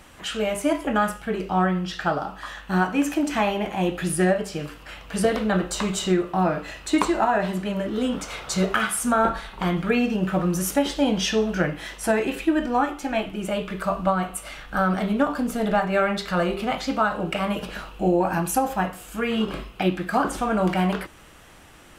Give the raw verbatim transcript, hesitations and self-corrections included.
Actually, I see that they're a nice pretty orange colour. Uh, these contain a preservative, preservative number two two zero. two two zero has been linked to asthma and breathing problems, especially in children. So if you would like to make these apricot bites um, and you're not concerned about the orange colour, you can actually buy organic or um, sulfite-free apricots from an organic